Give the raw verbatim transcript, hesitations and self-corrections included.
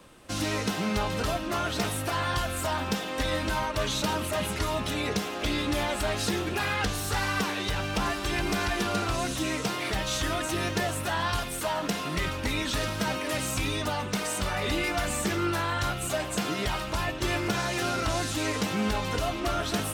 Ты но вдруг может статься, ты новый шанс от скуки, и незачем гнаться. Я поднимаю руки, хочу тебе сдаться, ведь ты же так красива в свои восемнадцать. Я поднимаю руки, но вдруг может